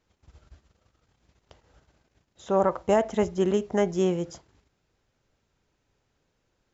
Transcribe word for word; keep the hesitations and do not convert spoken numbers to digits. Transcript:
сорок пять разделить на девять